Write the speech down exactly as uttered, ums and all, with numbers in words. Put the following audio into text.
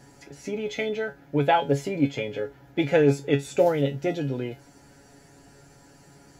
C D changer without the C D changer because it's storing it digitally